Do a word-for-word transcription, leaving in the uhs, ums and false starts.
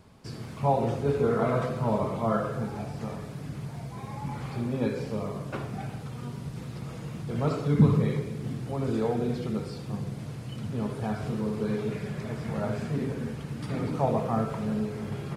It's called a zither. I like to call it a heart. It's, uh, to me, it's uh, it must duplicate one of the old instruments from, you know, past civilizations. That's where I see it. It was called a harp. And